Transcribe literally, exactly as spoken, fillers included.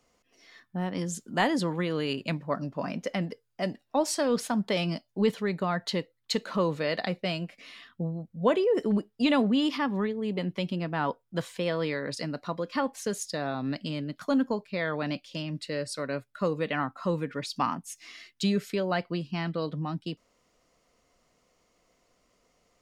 That is that is a really important point. And and also something with regard to to COVID, I think, what do you, you know, we have really been thinking about the failures in the public health system, in clinical care when it came to sort of COVID and our COVID response. Do you feel like we handled monkey